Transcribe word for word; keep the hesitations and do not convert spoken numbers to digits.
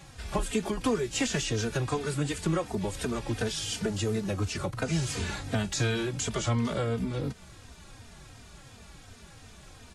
polskiej kultury. Cieszę się, że ten kongres będzie w tym roku, bo w tym roku też będzie o jednego Cichopka więcej. Czy, przepraszam...